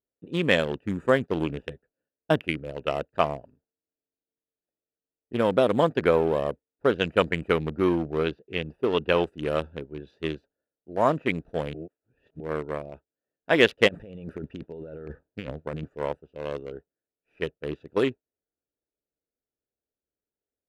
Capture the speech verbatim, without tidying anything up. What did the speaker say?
Email to frankthelunatic at gmail dot com. You know, about a month ago, uh, President Jumping Joe Magoo was in Philadelphia. It was his launching point for, uh, I guess, campaigning for people that are, you know, running for office or other shit, basically.